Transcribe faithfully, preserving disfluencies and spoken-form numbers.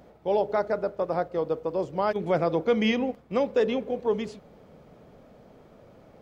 colocar que a deputada Raquel, o deputado Osmar e o governador Camilo não teriam compromisso